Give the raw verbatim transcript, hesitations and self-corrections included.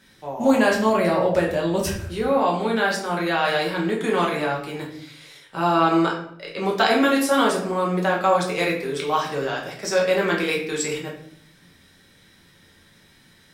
Oh. Muinaisnorja on opetellut. Joo, muinaisnorjaa ja ihan nykynorjaakin. Um, mutta en mä nyt sanoisi, että mulla on mitään kauheasti erityislahjoja. Et ehkä se enemmänkin liittyy siihen, että